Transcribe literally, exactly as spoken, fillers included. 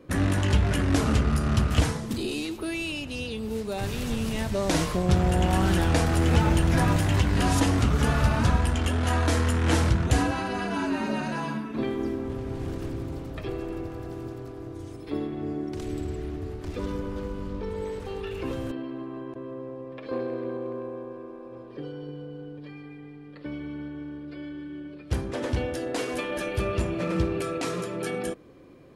Deep breathing, bugalinha bocona.